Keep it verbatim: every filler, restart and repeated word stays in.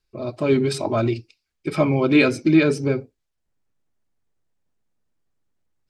طيب يصعب عليك تفهم هو ليه أز... ليه أسباب.